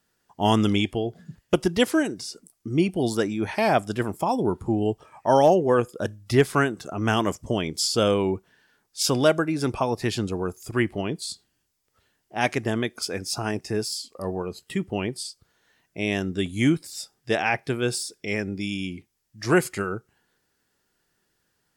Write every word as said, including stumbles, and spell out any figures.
on the meeple. But the different meeples that you have, the different follower pool, are all worth a different amount of points. So celebrities and politicians are worth three points. Academics and scientists are worth two points. And the youths, the activists, and the drifter